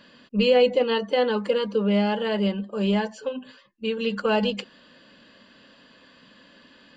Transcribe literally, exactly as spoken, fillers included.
Bi aiten artean aukeratu beharraren oihartzun biblikoari kendu.